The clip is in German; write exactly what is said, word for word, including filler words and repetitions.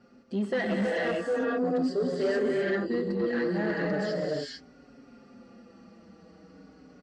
Dieser Extrapunkt wurde so sehr misshandelt wie einer, der das Schloss